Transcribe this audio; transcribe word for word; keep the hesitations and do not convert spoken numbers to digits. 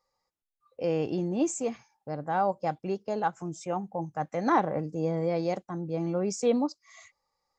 eh, inicie, ¿verdad? O que aplique la función concatenar. El día de ayer también lo hicimos,